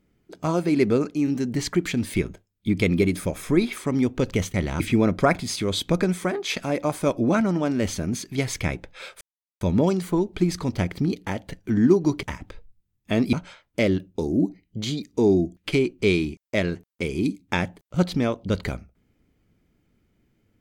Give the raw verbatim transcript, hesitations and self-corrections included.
are available in the description field. You can get it for free from your Podcastella app. If you want to practice your spoken French, I offer one-on-one lessons via Skype. For more info, please contact me at Logokala, and L O G O K A L A at hotmail dot com.